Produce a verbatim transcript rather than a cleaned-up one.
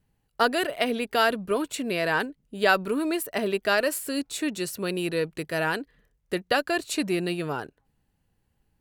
اگر اہلِکار برٛونٛہہ چھُ نیران یا برٛونٛہمِس اہلِکارس سۭتۍ چھُ جسمٲنی رٲبطہٕ کران تہٕ ٹکر چھِ دِنہٕ یِوان۔